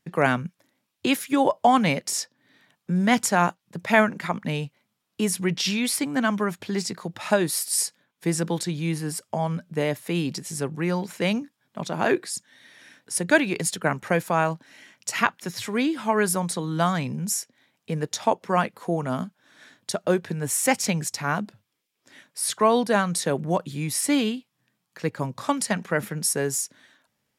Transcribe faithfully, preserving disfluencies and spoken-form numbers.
Instagram, if you're on it, Meta, the parent company, is reducing the number of political posts visible to users on their feed. This is a real thing, not a hoax. So go to your Instagram profile, tap the three horizontal lines in the top right corner to open the Settings tab, scroll down to What You See, click on Content Preferences,